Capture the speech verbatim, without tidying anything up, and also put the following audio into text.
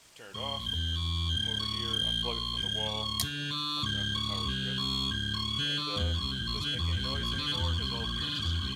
turn it off, come over here, unplug it from the wall, I'll turn off the power strip, and uh, it doesn't make any noise anymore, it has all appearances to be